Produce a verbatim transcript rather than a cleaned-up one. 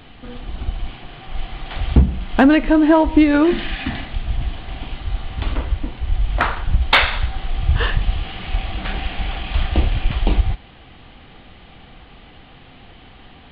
I'm gonna come help you.